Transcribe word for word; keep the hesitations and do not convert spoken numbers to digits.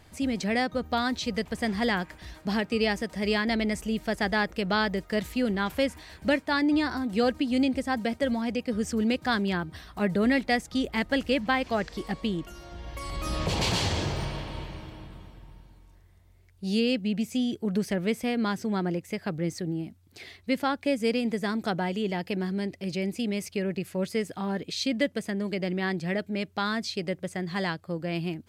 में झड़प, पांच शिद्दत पसंद हलाक। भारतीय रियासत हरियाणा में नस्ली फसादात के बाद कर्फ्यू नाफिज। बरतानिया यूरोपीय यूनियन के साथ बेहतर मुआहदे के हुसूल में कामयाब। और डोनाल्ड टस्क की एप्पल के बायकॉट की अपील। ये बीबीसी उर्दू सर्विस है। मासूमा मलिक से खबरें सुनिए। विफाक के ज़ेर इंतज़ाम कबायली इलाके महमद एजेंसी में सिक्योरिटी फोर्सेस और शिद्दत पसंदों के दरमियान झड़प में पाँच शिद्दत पसंद हलाक हो गए हैं।